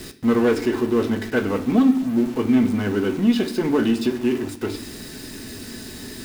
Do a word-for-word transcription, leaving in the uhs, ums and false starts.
Норвезький художник Едвард Монк був одним з найвидатніших символістів і експресіоністів.